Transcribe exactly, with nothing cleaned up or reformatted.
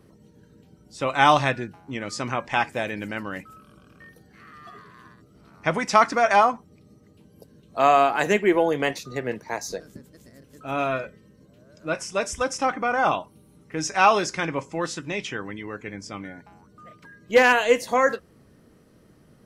So Al had to, you know, somehow pack that into memory. Have we talked about Al? Uh, I think we've only mentioned him in passing. Uh, let's let's let's talk about Al, because Al is kind of a force of nature when you work at Insomniac. Yeah, it's hard.